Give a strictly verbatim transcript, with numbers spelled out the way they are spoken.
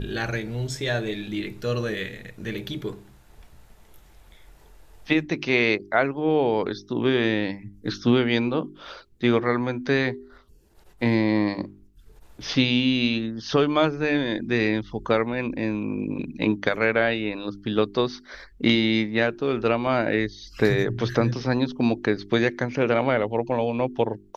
la renuncia del director de, del equipo. Fíjate que algo estuve, estuve viendo, digo, realmente eh, sí soy más de, de enfocarme en, en, en carrera y en los pilotos y ya todo el drama, este, pues tantos años como que después ya cansa el drama de la Fórmula Uno por